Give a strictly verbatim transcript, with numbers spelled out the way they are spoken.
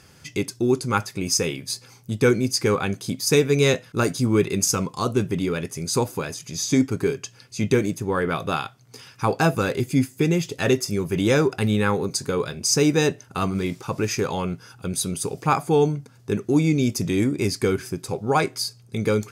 it automatically saves. You don't need to go and keep saving it like you would in some other video editing softwares, which is super good. So you don't need to worry about that. However, if you've finished editing your video and you now want to go and save it um, and maybe publish it on um, some sort of platform, then all you need to do is go to the top right and go and